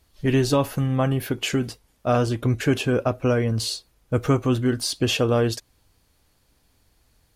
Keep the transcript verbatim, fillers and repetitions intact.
It is often manufactured as a computer appliance, a purpose-built specialized